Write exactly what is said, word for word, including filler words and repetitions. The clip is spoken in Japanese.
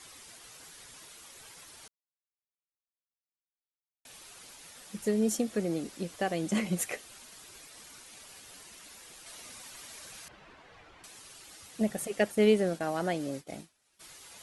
普通にシンプルに言ったらいいんじゃないですか。なんか生活リズムが合わないねみたいな。